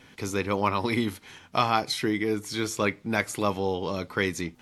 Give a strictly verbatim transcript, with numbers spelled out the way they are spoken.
because they don't want to leave a hot streak. It's just like next level uh, crazy.